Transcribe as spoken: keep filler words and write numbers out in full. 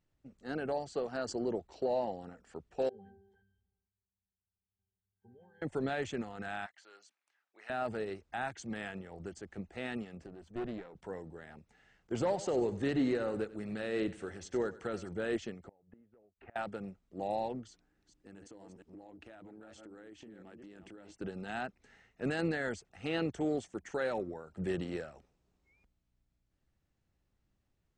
And it also has a little claw on it for pulling. For more information on axes, we have a axe manual that's a companion to this video program. There's also a video that we made for historic preservation called These Old Cabin Logs, and it's on log cabin restoration. You might be interested in that. And then there's Hand Tools for Trail Work video.